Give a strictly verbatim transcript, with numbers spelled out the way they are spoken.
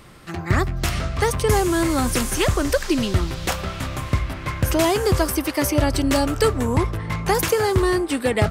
Hangat, tes lemon langsung siap untuk diminum. Selain detoksifikasi racun dalam tubuh, tes lemon juga dapat